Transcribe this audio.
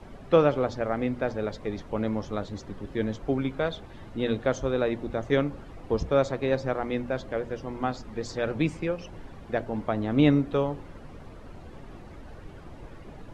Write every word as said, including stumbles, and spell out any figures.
todas las herramientas de las que disponemos las instituciones públicas y, en el caso de la Diputación, pues todas aquellas herramientas que a veces son más de servicios, de acompañamiento,